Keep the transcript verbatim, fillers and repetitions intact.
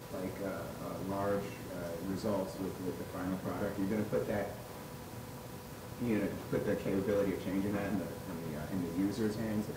like uh, uh, large uh, results with, with the final product, you're going to put that, you know, put the capability of changing that in the, in the, uh, in the user's hands.